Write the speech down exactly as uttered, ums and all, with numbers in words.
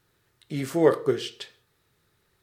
ivoorkust